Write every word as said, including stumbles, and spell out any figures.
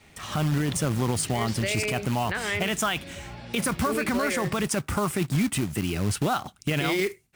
hundreds of little swans, and she's kept them all. Nine, and it's like, it's a perfect commercial, but it's a perfect YouTube video as well, you know? Eight,